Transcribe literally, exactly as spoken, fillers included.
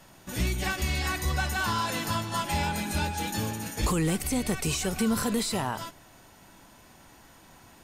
קולקציית הטישרטים החדשה